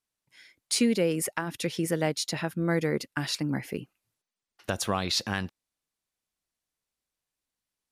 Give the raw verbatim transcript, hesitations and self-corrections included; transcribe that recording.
two days after he's alleged to have murdered Aisling Murphy. That's right. And